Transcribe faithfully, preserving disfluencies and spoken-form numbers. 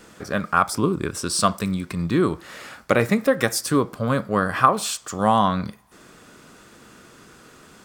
And absolutely, this is something you can do. But I think there gets to a point where how strong